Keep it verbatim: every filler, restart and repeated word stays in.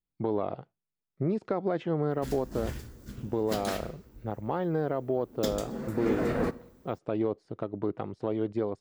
Была низкооплачиваемая работа, была нормальная работа, был, остается как бы там свое дело